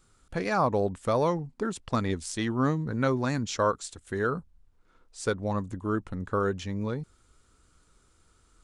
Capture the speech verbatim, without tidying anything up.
"Pay out, old fellow. There's plenty of sea room and no land sharks to fear," said one of the group encouragingly.